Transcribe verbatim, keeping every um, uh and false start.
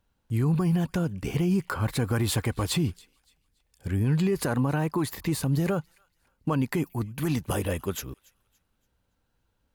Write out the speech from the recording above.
यो महिना त धेरै खर्च गरिसकेपछि ऋणले चर्मराएको स्थिति सम्झेर म निकै उद्वेलित भइरहेको छु।